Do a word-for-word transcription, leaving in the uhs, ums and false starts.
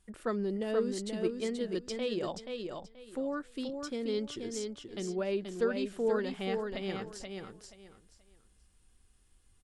from the nose, from the to, nose the end to the, the tail, tail, four feet four ten feet, inches, inches, and weighed thirty-four and a half pounds. pounds.